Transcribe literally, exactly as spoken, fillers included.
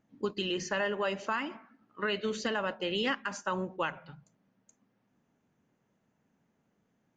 Utilizar el Wi-Fi reduce la batería hasta un cuarto.